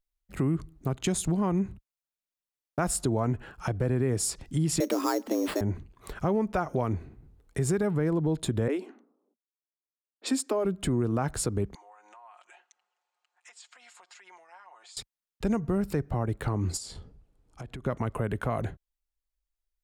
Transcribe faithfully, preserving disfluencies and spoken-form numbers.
True, not just one. That's the one. I bet it is. Easier to hide things in. I want that one. Is it available today? She started to relax a bit more and nod. It's free for three more hours. Then a birthday party comes. I took up my credit card.